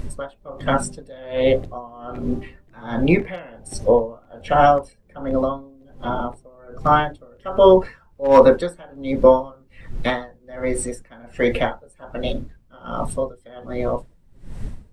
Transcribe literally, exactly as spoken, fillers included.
slash podcast today on uh, new parents or a child coming along uh, for a client or a couple, or they've just had a newborn and there is this kind of freak out that's happening uh, for the family of